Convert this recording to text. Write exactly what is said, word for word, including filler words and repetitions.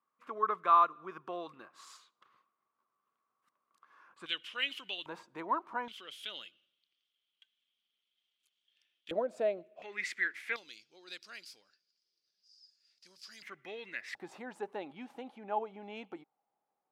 the word of God with boldness. So they're praying for boldness. They weren't praying for a filling. They weren't saying, Holy Spirit, fill me. What were they praying for? They were praying for boldness. Because here's the thing. You think you know what you need, but you